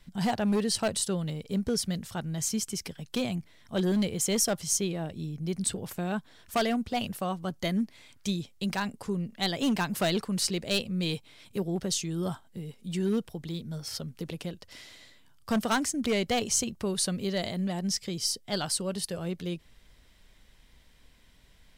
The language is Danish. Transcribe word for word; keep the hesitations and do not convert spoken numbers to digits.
Og her der mødtes højtstående embedsmænd fra den nazistiske regering og ledende S S-officerer i nitten toogfyrre for at lave en plan for, hvordan de engang kunne, eller en gang for alle kunne slippe af med Europas jøder, øh, jødeproblemet, som det blev kaldt. Konferencen bliver i dag set på som et af anden verdenskrigs allersorteste øjeblik.